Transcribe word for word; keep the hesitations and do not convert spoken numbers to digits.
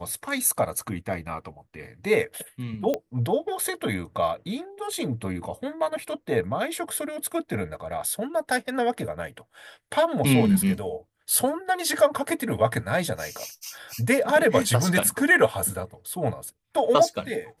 スパイスから作りたいなと思って。で、うん。ど、どうせというか、インド人というか、本場の人って毎食それを作ってるんだから、そんな大変なわけがないと。パンもそうですうん、うん。けど、そんなに時間かけてるわけないじゃないか。であれば自分確かに。で作れるはずだと。そうなんですよ。と思っ確かに。て、